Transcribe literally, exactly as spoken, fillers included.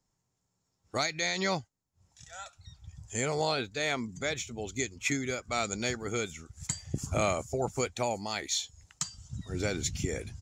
Right, Daniel? Yep. You don't want his damn vegetables getting chewed up by the neighborhood's uh, four-foot-tall mice. Or is that his kid?